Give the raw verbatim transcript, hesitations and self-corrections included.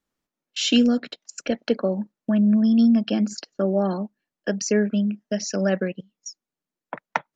She looked skeptical when leaning against the wall, observing the celebrities.